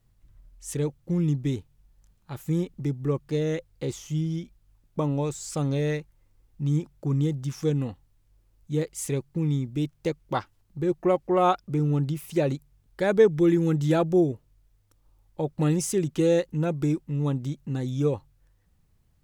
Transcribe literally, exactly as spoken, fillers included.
srek kun libe afin be bloquer esui kpango sange ni koni difeno ye srek kun be tekpa be kula kula be wondi fiali kai be boli wondi yabo okpani selike na be wondi na yo